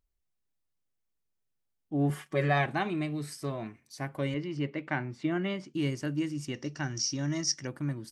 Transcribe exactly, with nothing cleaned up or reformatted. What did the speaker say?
Uf, pues la verdad a mí me gustó. Sacó diecisiete canciones y de esas diecisiete canciones creo que me gustó.